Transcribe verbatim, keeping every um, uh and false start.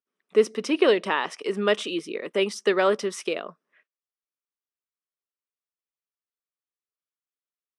This particular task is much easier thanks to the relative scale.